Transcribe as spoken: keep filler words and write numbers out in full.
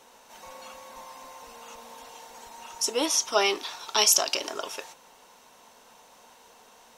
So at this point, I start getting a little bit